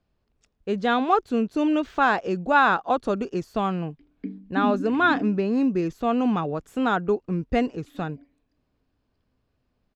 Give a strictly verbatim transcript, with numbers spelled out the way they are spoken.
Ejammo tuntum no fa egua a otodo eson no na ozema mbenyin beeson no ma wotena do mpen eson.